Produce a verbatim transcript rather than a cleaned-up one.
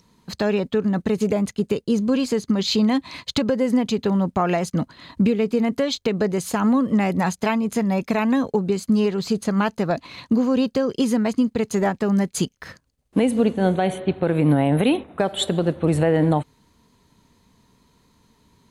Вторият тур на президентските избори с машина ще бъде значително по-лесно. Бюлетината ще бъде само на една страница на екрана, обясни Росица Матева, говорител и заместник-председател на ЦИК. На изборите на двадесет и първи ноември, когато ще бъде произведен нов